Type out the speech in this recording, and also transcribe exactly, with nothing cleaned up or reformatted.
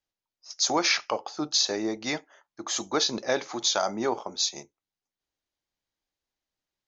Tettwaceqqeq tuddsa-agi deg useggas n alef u ttɛemya u xemsin.